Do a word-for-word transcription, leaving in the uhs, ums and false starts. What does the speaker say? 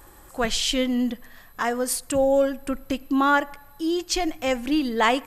questioned. I was told to tick mark each and every like